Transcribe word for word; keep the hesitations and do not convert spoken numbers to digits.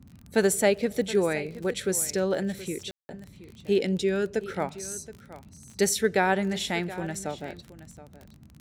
For the sake of the joy which was still in the future, he endured the cross, disregarding the shamefulness of it,